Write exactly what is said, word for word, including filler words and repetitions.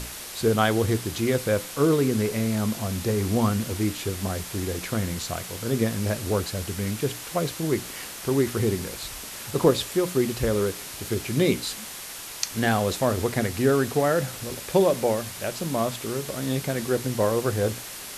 So then I will hit the G F F early in the A M on day one of each of my three-day training cycles. And again, that works out to being just twice per week, per week for hitting this. Of course, feel free to tailor it to fit your needs. Now, as far as what kind of gear required, well, a pull-up bar, that's a must, or any kind of gripping bar overhead.